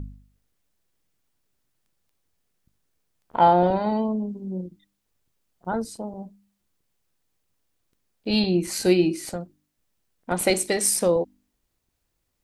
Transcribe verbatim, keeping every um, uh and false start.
Ah, arrasou. Isso, isso. Umas seis pessoas.